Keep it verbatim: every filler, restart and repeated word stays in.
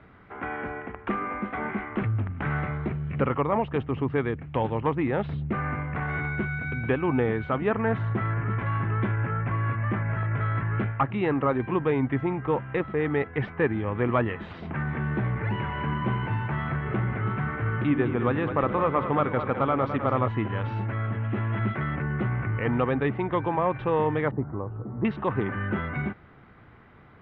Te recordamos que esto sucede todos los días, de lunes a viernes, aquí en Radio Club veinticinco F M Estéreo del Vallés. Y desde el Vallés para todas las comarcas catalanas y para las illas. En noventa y cinco coma ocho megaciclos. Disco Hit.